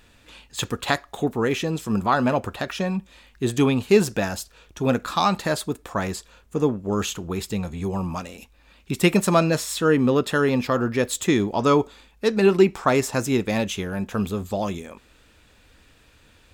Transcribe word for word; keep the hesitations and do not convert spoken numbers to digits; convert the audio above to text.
is to protect corporations from environmental protection, is doing his best to win a contest with Price for the worst wasting of your money. He's taken some unnecessary military and charter jets too, although admittedly Price has the advantage here in terms of volume.